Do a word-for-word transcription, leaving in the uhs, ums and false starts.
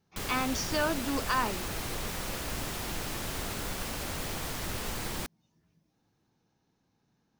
And so do I.